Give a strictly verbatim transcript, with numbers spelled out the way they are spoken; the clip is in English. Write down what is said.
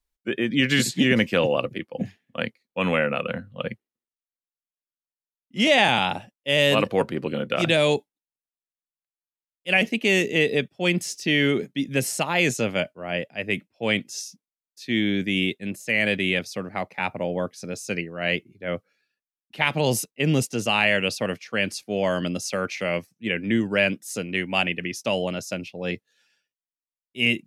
it, you're just you're gonna kill a lot of people, like one way or another. Like, yeah, and a lot of poor people are gonna die. You know, and I think it it, it points to the size of it, right? I think points to the insanity of sort of how capital works in a city, right? You know, capital's endless desire to sort of transform in the search of, you know, new rents and new money to be stolen, essentially. It